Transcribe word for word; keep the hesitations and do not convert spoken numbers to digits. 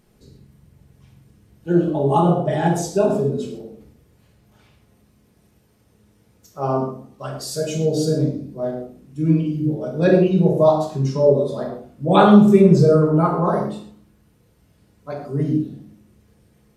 There's a lot of bad stuff in this world. Um, like sexual sinning, like doing evil, like letting evil thoughts control us, like wanting things that are not right, like greed.